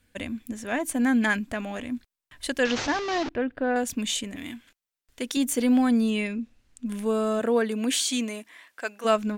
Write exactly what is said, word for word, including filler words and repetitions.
Называется она Нантамори. Все то же самое, только с мужчинами. Такие церемонии в роли мужчины, как главного